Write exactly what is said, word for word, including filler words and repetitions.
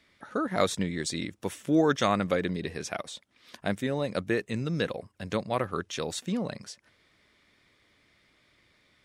her house New Year's Eve before John invited me to his house. I'm feeling a bit in the middle and don't want to hurt Jill's feelings.